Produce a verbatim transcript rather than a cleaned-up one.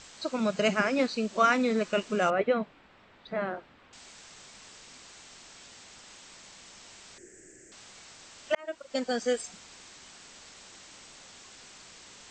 eso como tres años, cinco años le calculaba yo. O sea, claro, porque entonces